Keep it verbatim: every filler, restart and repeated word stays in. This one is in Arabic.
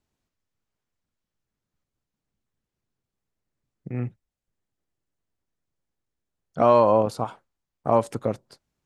مم. اه اه صح. اه افتكرت.